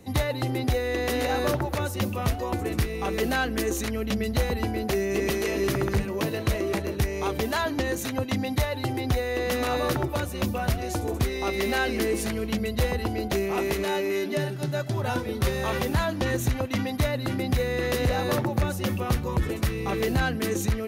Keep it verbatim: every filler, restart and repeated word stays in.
Minjeri minje, yabo kupasi pam comprender. Al final me signo di minjeri minje, welele yelele. Al final me signo di minjeri minje, yabo kupasi pam descobrir. Al final me signo di minjeri minje, al final minjer que te cura minje. Al final me signo di minjeri minje, yabo kupasi pam comprender. Al final me signo